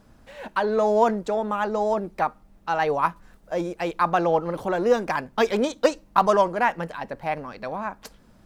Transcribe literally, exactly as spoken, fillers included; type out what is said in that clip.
อโลนโจมาโลนกับอะไรวะไอไออับบาโลนมันคนละเรื่องกันเอ้ยอย่างนี้เอ้ยอับบาโลนก็ได้มันจะอาจจะแพงหน่อยแต่ว่า